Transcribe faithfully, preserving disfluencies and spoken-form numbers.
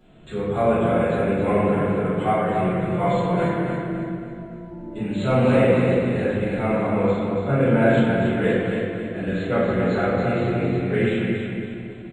to apologize any longer for the poverty of the false life. In some ways, it has become almost unimaginably rich, and discoveries how tasting integration.